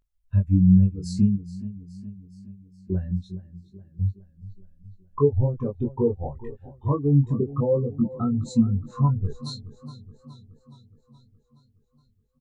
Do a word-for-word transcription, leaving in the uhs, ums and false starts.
Have you never seen lands? Cohort after cohort, hurrying to the call of the unseen trumpets.